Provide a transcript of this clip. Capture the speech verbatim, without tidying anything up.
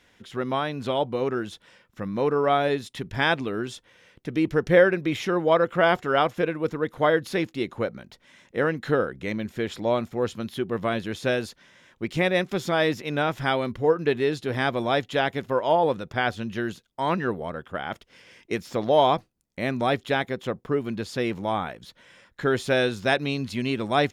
reminds all boaters, from motorized to paddlers, to be prepared and be sure watercraft are outfitted with the required safety equipment. Aaron Kerr, Game and Fish Law Enforcement Supervisor, says, "We can't emphasize enough how important it is to have a life jacket for all of the passengers on your watercraft. It's the law, and life jackets are proven to save lives." Kerr says that means you need a life